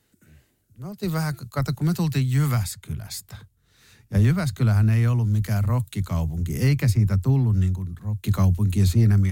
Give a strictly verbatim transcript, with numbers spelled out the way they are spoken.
me oltiin vähän, kato, kun me tultiin Jyväskylästä. Ja Jyväskylähän ei ollut mikään rokkikaupunki, eikä siitä tullut niin kuin rokkikaupunkia siinä